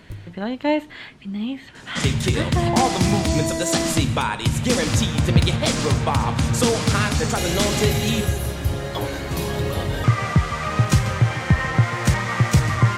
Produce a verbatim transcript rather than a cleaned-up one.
If you like it, guys, be nice. They feel all the movements of the sexy bodies, guaranteed to make your head revolve. So hot they try to know to eat.